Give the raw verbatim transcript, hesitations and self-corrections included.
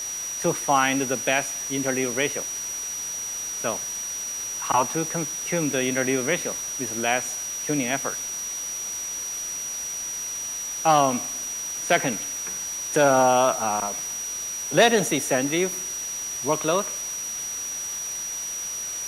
to find the best interleave ratio. So how to tune the interleave ratio with less tuning effort. Um, second, the uh, latency sensitive workload.